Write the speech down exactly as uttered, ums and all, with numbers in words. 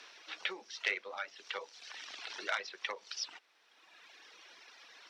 two stable isotopes. The isotopes